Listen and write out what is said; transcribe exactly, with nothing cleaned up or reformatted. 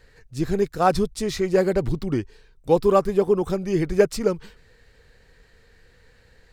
যেখানে কাজ হচ্ছে সেই জায়গাটা ভুতুড়ে। গতরাতে যখন ওখান দিয়ে হেঁটে যাচ্ছিলাম।